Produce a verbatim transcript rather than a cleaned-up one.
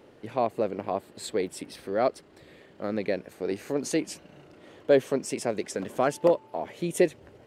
the half leather and half suede seats throughout. And again, for the front seats, both front seats have the extended thigh support, are heated.